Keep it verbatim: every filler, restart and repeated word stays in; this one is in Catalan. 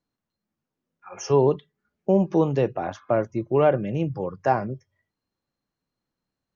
Al sud, un punt de pas particularment important